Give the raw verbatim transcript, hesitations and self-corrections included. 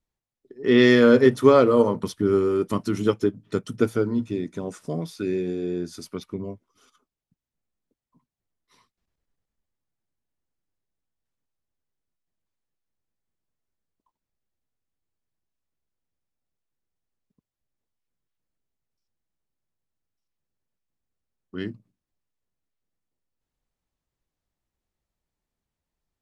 Et, euh, et toi alors, parce que, enfin, je veux dire, tu as toute ta famille qui est, qui est en France et ça se passe comment? Oui.